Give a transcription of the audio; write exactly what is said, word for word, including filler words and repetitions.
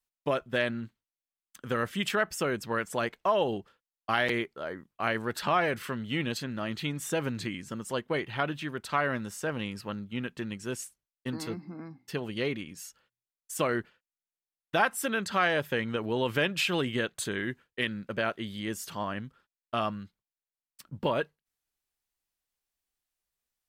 but then there are future episodes where it's like, oh, I, I I retired from UNIT in nineteen seventies, and it's like, wait, how did you retire in the seventies when UNIT didn't exist into mm-hmm. till the eighties? So that's an entire thing that we'll eventually get to in about a year's time. Um, but